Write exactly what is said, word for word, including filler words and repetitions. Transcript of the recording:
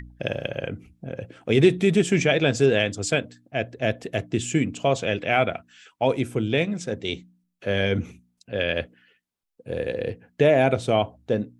Øh, øh, og ja, det, det, det synes jeg et eller andet sted er interessant, at, at, at det syn trods alt er der. Og i forlængelse af det, øh, øh, øh, der er der så den